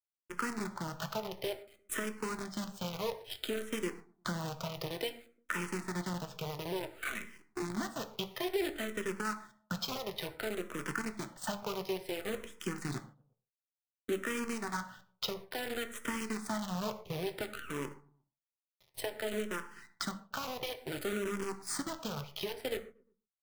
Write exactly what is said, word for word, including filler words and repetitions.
感力を高めて最高の人生を引き寄せるというタイトルで開催されたんですけれども、はい、まずいっかいめのタイトルが内なる直感力を高めて最高の人生を引き寄せる。にかいめが直感が伝えるサインを読み解く方。さんかいめが直感で望むものすべてを引き寄せる